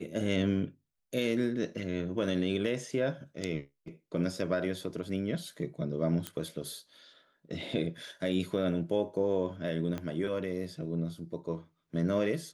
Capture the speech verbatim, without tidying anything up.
Em, él, eh, bueno, en la iglesia eh, conoce a varios otros niños que cuando vamos, pues los eh, ahí juegan un poco, hay algunos mayores, algunos un poco menores.